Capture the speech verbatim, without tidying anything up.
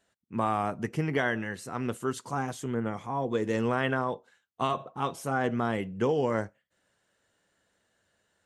my the kindergartners, I'm the first classroom in the hallway. They line out up outside my door.